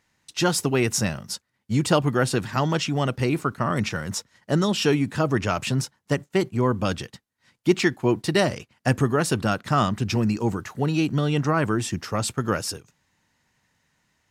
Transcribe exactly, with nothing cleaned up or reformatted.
It's just the way it sounds. You tell Progressive how much you want to pay for car insurance, and they'll show you coverage options that fit your budget. Get your quote today at Progressive dot com to join the over twenty-eight million drivers who trust Progressive.